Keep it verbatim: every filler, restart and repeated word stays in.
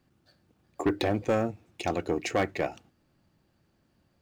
Cryptantha calicotricha.